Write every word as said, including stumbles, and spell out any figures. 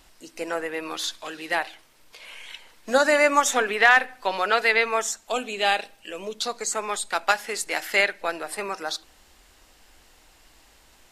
y que no debemos olvidar. No debemos olvidar, como no debemos olvidar, lo mucho que somos capaces de hacer cuando hacemos las cosas.